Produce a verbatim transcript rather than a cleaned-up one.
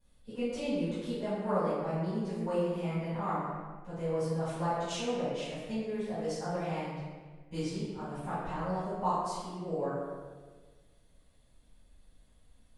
He continued to keep them whirling by means of weighted hand and arm, but there was enough light to show Reg the fingers of his other hand, busy on the front panel of the box he wore.